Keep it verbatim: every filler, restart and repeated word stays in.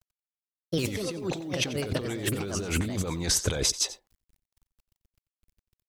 И всем кучам, которые разожгли во мне страсть.